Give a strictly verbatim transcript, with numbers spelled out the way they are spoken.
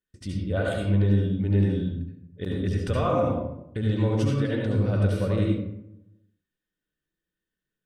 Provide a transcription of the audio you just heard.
يا اخي من ال من ال الاحترام اللي موجود عندهم هذا الفريق